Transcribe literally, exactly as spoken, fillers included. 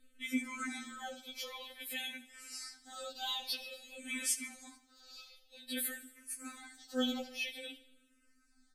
Different from